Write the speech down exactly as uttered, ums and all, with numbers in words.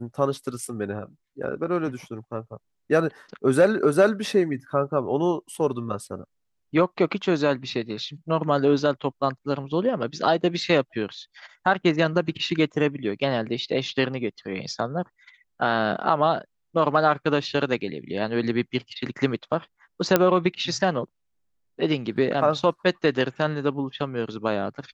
tanıştırırsın beni hem. Yani ben öyle düşünürüm kanka. Yani özel özel bir şey miydi kankam? Onu sordum ben sana. Yok yok, hiç özel bir şey değil. Şimdi normalde özel toplantılarımız oluyor ama biz ayda bir şey yapıyoruz. Herkes yanında bir kişi getirebiliyor. Genelde işte eşlerini getiriyor insanlar. Ee, ama normal arkadaşları da gelebiliyor. Yani öyle bir bir kişilik limit var. Bu sefer o bir kişi sen ol. Dediğin gibi hem Kan- sohbet de ederiz. Seninle de buluşamıyoruz bayağıdır.